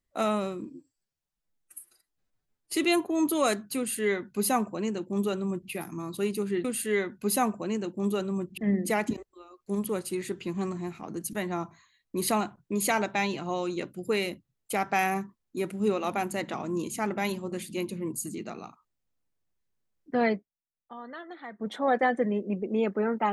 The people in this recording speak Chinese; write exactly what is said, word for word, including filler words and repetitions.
呃，这边工作就是不像国内的工作那么卷嘛，所以就是就是不像国内的工作那么卷，嗯家庭和工作其实是平衡的很好的。基本上你上了你下了班以后也不会加班，也不会有老板再找你，下了班以后的时间就是你自己的了。对，哦，那那还不错，这样子你你你也不用担